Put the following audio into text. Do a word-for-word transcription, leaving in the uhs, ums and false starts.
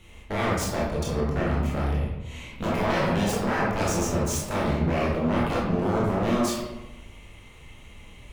I am expected to report on Friday. You can have these lab processes study where the market move around